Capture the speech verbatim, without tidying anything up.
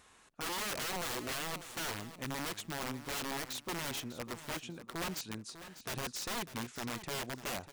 I lay all night long on form, and the next morning got an explanation of the fortunate coincidence that had saved me from a terrible death.